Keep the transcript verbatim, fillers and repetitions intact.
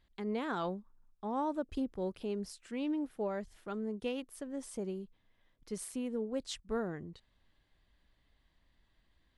And now all the people came streaming forth from the gates of the city to see the witch burned.